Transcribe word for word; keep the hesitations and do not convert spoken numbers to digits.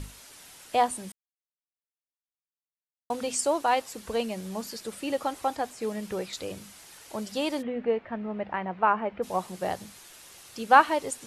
Erstens. Um dich so weit zu bringen, musstest du viele Konfrontationen durchstehen. Und jede Lüge kann nur mit einer Wahrheit gebrochen werden. Die Wahrheit ist